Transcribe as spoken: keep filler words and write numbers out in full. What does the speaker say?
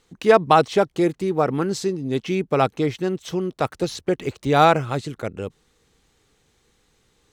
کیا بادشاہ کیرتی ورمن سٕنٛدۍ نیٚچِوۍ پُلاکیشِنن ژھُن تختس پیٹھ اختیار حٲصِل کرنہٕ۔